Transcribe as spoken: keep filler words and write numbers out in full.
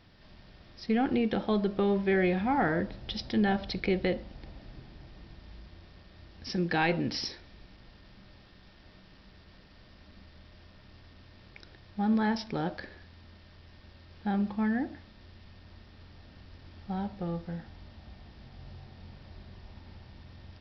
So you don't need to hold the bow very hard, just enough to give it some guidance. One last look. Thumb corner, flop over.